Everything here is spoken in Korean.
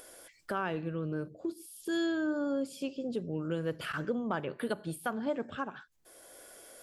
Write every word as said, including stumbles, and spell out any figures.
제가 알기로는 코스식인지 모르는데 다금발이요. 그러니까 비싼 회를 팔아.